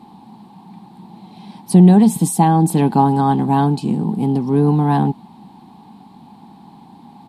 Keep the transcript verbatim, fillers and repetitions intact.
So notice the sounds that are going on around you, in the room around you.